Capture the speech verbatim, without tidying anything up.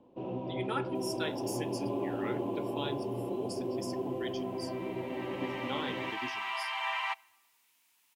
The United States Census Bureau defines four statistical regions, with nine divisions.